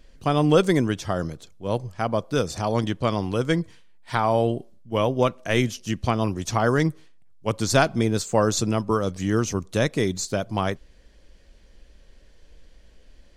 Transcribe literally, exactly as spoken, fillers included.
Plan on living in retirement. Well, how about this? How long do you plan on living? How, well, what age do you plan on retiring? What does that mean as far as the number of years or decades that might